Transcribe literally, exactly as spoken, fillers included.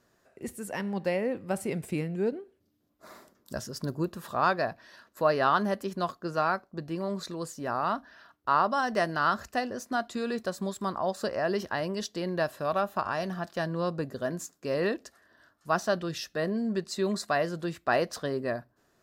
Ist es ein Modell, was Sie empfehlen würden? Das ist eine gute Frage. Vor Jahren hätte ich noch gesagt, bedingungslos ja. Aber der Nachteil ist natürlich, das muss man auch so ehrlich eingestehen, der Förderverein hat ja nur begrenzt Geld, was er durch Spenden bzw. durch Beiträge